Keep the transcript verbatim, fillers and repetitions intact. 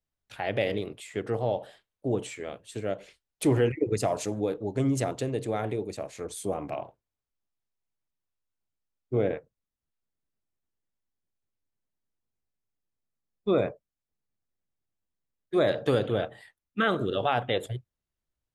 台北领去之后过去，就是就是六个小时。我我跟你讲，真的就按六个小时算吧。对对对对对，曼谷的话得从